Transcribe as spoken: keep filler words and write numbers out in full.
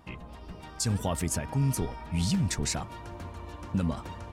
将花费在工作与应酬上，那么